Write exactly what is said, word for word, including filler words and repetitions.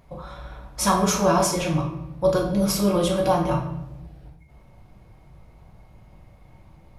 想不出我要写什么，我的那个思维逻辑会断掉。